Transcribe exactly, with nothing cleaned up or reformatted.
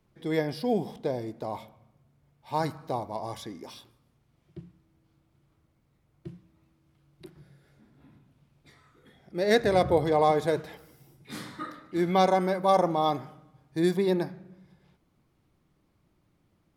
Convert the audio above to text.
suhteita haittaava asia. Me eteläpohjalaiset ymmärrämme varmaan hyvin